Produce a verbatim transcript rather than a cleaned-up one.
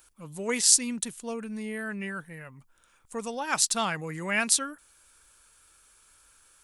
A voice seemed to float in the air near him. "For the last time, will you answer?"